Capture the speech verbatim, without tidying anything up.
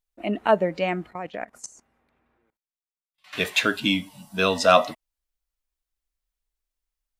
and other dam projects. If Turkey builds out the